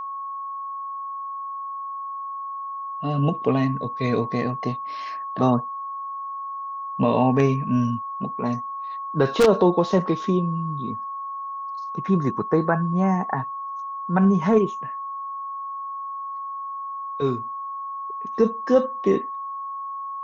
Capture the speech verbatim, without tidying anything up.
À, Mukland, ok ok ok. Rồi, MOB, um, Mukland. Đợt trước là tôi có xem cái phim gì, cái phim gì của Tây Ban Nha à, Money Heist. Ừ, cướp cướp